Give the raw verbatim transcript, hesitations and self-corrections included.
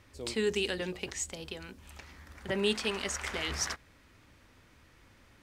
to the Olympic Stadium. The meeting is closed.